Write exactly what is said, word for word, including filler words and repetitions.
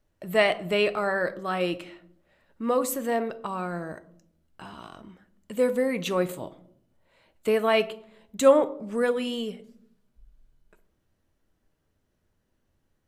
that they are like, most of them are, um, they're very joyful. They like, don't really